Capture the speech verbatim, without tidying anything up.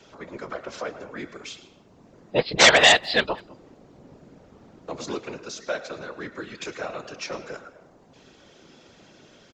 We can go back to fighting the Reapers. It's never that simple. I was looking at the specs on that Reaper you took out on Tuchanka.